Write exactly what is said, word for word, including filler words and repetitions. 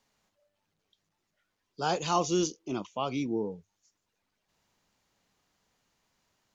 Lighthouses in a foggy world.